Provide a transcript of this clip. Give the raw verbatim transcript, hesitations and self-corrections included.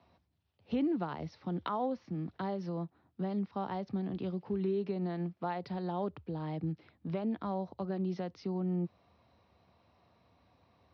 Hinweis von außen, also wenn Frau Alsmann und ihre Kolleginnen weiter laut bleiben, wenn auch Organisationen